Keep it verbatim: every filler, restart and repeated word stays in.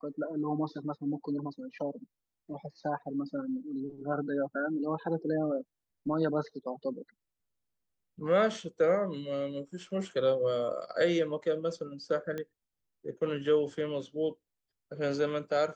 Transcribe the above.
لا اللي هو مصيف مثلا ممكن نروح مثلا شرم، نروح الساحل مثلا، الغردقة، فاهم؟ اللي هو الحاجات اللي هي مية بس تعتبر. ماشي تمام، ما ما فيش مشكلة. وأي مكان مثلا ساحلي يكون الجو فيه مظبوط، عشان زي ما أنت عارف